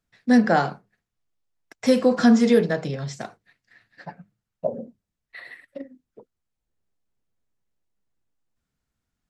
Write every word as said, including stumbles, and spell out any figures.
なんか、抵抗を感じるようになってきました。